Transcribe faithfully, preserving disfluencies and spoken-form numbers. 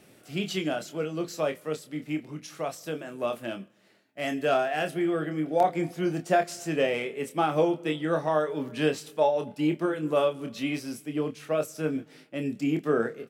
teaching us what it looks like for us to be people who trust him and love him. And uh, as we were going to be walking through the text today, it's my hope that your heart will just fall deeper in love with Jesus, that you'll trust him and deeper